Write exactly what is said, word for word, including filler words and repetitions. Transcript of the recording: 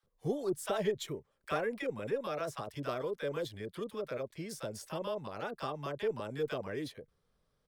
હું ઉત્સાહિત છું કારણ કે મને મારા સાથીદારો તેમજ નેતૃત્વ તરફથી સંસ્થામાં મારા કામ માટે માન્યતા મળી છે.